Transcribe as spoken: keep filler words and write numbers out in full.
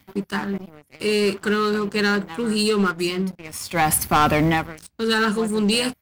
Eh, creo que era Trujillo más bien. O sea, las confundí